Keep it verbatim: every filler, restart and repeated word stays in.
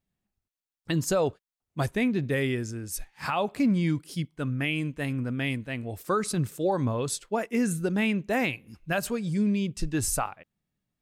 And so my thing today is, is how can you keep the main thing the main thing? Well, first and foremost, what is the main thing? That's what you need to decide.